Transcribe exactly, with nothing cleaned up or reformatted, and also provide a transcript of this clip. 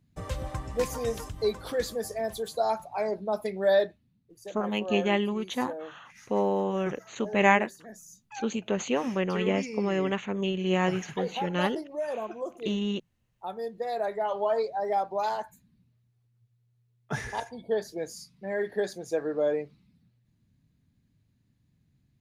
This is a Christmas answer stock. I have nothing red except forma en que ella lucha por superar su situación. Bueno, ella es como de una familia disfuncional y I'm in bed. I got white, I got black. Happy Christmas. Merry Christmas, everybody.